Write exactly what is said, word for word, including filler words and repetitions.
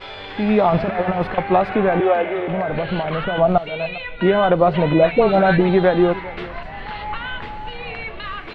कि आंसर आ जाना उसका प्लस की वैल्यू आएगी, एक हमारे पास माइनस का वन आ जाना है, ये हमारे पास निकला। तो हमारा डी की वैल्यू